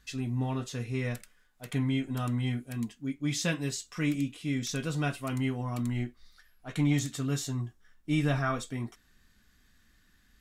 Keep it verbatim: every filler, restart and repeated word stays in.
actually monitor here. I can mute and unmute, and we, we sent this pre-E Q, so it doesn't matter if I mute or unmute. I can use it to listen either how it's being